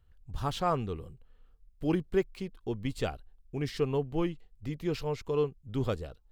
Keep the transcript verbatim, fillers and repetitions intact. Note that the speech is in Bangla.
ভাষা আন্দোলন, পরিপ্রেক্ষিত ও বিচার, উনিশশো নব্বই, দ্বিতীয় সংস্করণ, দুহাজার